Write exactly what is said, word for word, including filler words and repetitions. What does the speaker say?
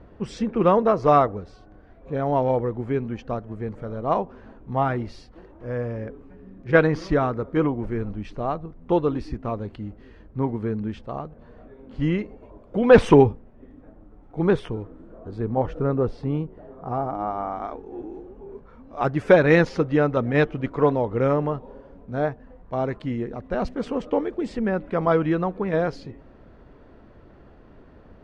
o Cinturão das Águas, que é uma obra governo do Estado e governo federal, mas é, gerenciada pelo governo do Estado, toda licitada aqui no governo do Estado, que começou, começou, quer dizer, mostrando assim a, a diferença de andamento, de cronograma, né, para que até as pessoas tomem conhecimento, porque a maioria não conhece.